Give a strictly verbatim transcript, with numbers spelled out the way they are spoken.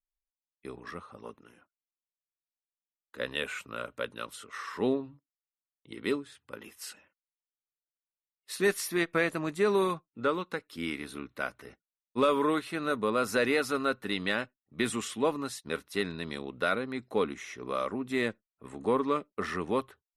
и уже холодную. Конечно, поднялся шум, явилась полиция. Следствие по этому делу дало такие результаты. Лаврухина была зарезана тремя, безусловно, смертельными ударами колющего орудия в горло, живот